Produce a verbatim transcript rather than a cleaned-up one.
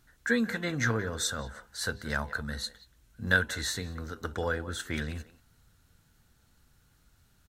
"Drink and enjoy yourself," said the alchemist, noticing that the boy was feeling